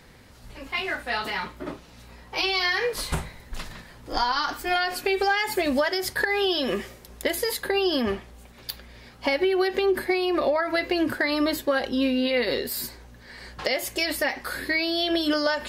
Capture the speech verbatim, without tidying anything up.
Container fell down. And lots and lots of people ask me, what is cream? This is cream. Heavy whipping cream or whipping cream is what you use. This gives that creamy look